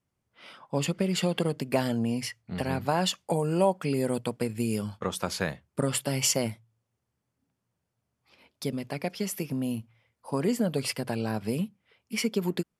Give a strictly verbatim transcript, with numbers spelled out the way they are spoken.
Όσο περισσότερο την κάνεις, mm-hmm. τραβάς ολόκληρο το πεδίο. Προς τα σε. Προς τα εσέ. Και μετά κάποια στιγμή, χωρίς να το έχεις καταλάβει, είσαι και βουτυγός.